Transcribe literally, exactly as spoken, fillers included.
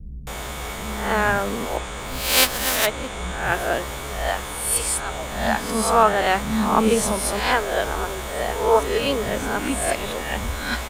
svagare om det är sånt som händer när man inte återvinner sina skyddssektioner.